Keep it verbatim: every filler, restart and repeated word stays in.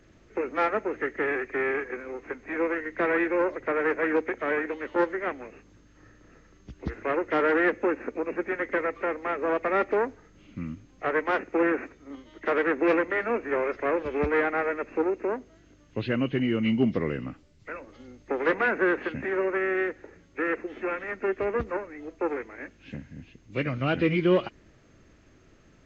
Pues nada, pues que, que, que en el sentido de que cada, ido, cada vez ha ido, ha ido mejor, digamos. Pues claro, cada vez pues uno se tiene que adaptar más al aparato, mm. además pues cada vez duele menos y ahora claro, no duele a nada en absoluto. O sea, no ha tenido ningún problema. Bueno, problemas en el sentido sí. de, de funcionamiento y todo, no, ningún problema, ¿eh? Sí, sí, sí. Bueno, no ha tenido...